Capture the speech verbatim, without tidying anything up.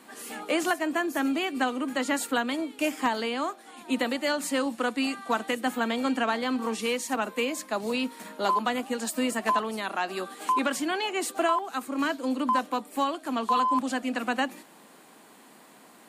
És la cantant també del grup de jazz flamenc Que Jaleo i també té el seu propi quartet de flamenc on treballa amb Roger Sabartés, que avui l'acompanya aquí als estudis de Catalunya Ràdio. I per si no n'hi hagués prou, ha format un grup de pop folk amb el qual ha composat i interpretat